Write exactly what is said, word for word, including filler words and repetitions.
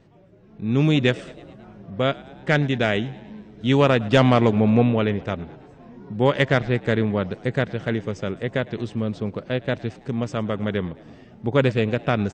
nu muy def ba candidat yi yi war a jàmmarloog moom moom moo leen di tànn boo écarté Karim Wade écarté Khalifa Sall écarté Ousmane Sonko écarté Massamba ak Mademba bu ko defee nga tànn